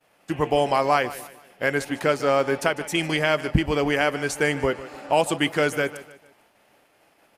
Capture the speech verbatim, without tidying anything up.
Super Bowl in my life. And it's because of uh, the type of team we have, the people that we have in this thing, but also because that